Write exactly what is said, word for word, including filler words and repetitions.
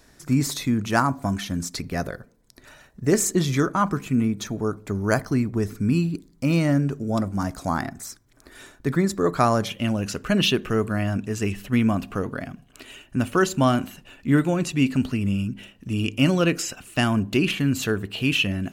these two job functions together. This is your opportunity to work directly with me and one of my clients. The Greensboro College Analytics Apprenticeship Program is a three-month program. In the first month, you're going to be completing the Analytics Foundation certification